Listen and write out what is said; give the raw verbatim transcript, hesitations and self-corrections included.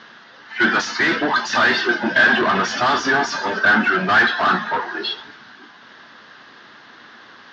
Für das Drehbuch zeichneten Andrew Anastasios und Andrew Knight verantwortlich.